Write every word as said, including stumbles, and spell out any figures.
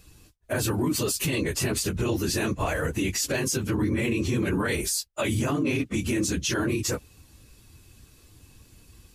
As a ruthless king attempts to build his empire at the expense of the remaining human race, a young ape begins a journey to